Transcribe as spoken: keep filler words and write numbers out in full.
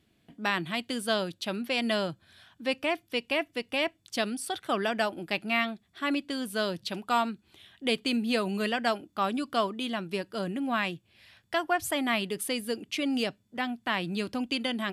bản hai mươi tư giờ chấm vê en, w w w chấm xuất khẩu lao động gạch ngang hai mươi tư giờ chấm com để tìm hiểu người lao động có nhu cầu đi làm việc ở nước ngoài. Các website này được xây dựng chuyên nghiệp, đăng tải nhiều thông tin đơn hàng